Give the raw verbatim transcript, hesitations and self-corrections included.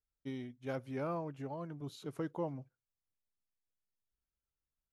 de, de avião, de ônibus? Você foi como?